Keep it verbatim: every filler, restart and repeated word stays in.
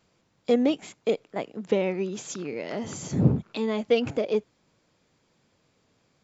it makes it like very serious and I think that it